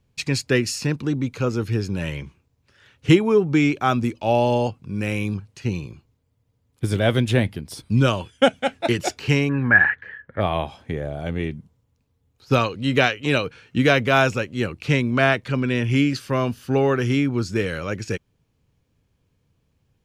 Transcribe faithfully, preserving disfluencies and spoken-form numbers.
Michigan State simply because of his name. He will be on the all-name team. Is it Evan Jenkins? No, it's King Mack. Oh, yeah, I mean. So you got, you know, you got guys like, you know, King Mack coming in. He's from Florida. He was there. Like I said,